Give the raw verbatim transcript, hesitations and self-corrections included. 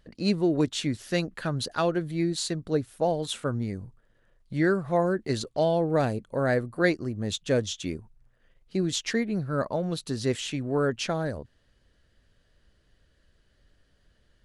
Evil which you think comes out of you simply falls from you. Your heart is all right, or I have greatly misjudged you." He was treating her almost as if she were a child.